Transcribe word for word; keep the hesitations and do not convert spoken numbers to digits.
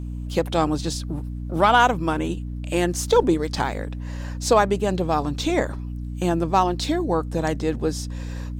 Kipton was just run out of money and still be retired. So I began to volunteer. And the volunteer work that I did was